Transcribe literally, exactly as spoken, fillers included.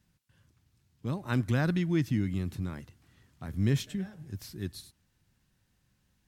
Well, I'm glad to be with you again tonight. I've missed you. It's it's